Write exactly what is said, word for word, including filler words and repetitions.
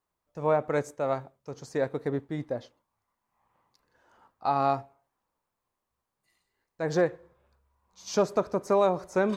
tvoja predstava, to, čo si ako keby pýtaš. A takže čo z tohto celého chcem?